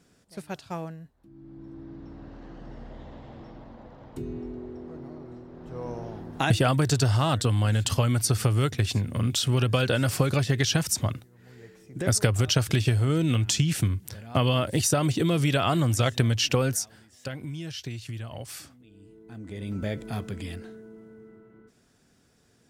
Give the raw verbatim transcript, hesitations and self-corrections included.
zu vertrauen. Ich arbeitete hart, um meine Träume zu verwirklichen und wurde bald ein erfolgreicher Geschäftsmann. Es gab wirtschaftliche Höhen und Tiefen, aber ich sah mich immer wieder an und sagte mit Stolz, dank mir stehe ich wieder auf.